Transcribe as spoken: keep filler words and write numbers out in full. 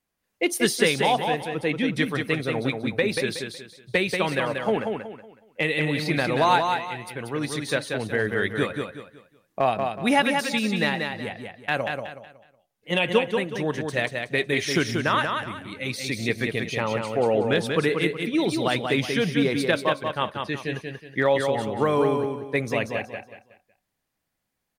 It's the, it's same, the same offense, offense, but they do different, different things on a weekly basis, basis based on their, on their opponent. opponent. And, and, and we've seen that a lot, lot and it's been really successful and very, very good. Um, uh, we, haven't we haven't seen, seen that, that yet, yet at all. At all. And I don't, and I don't think, think Georgia Tech, Tech they, they, they should, should not be a significant challenge for Ole Miss, but it, it feels like they should be a step up in competition. You're also on the road, things like that.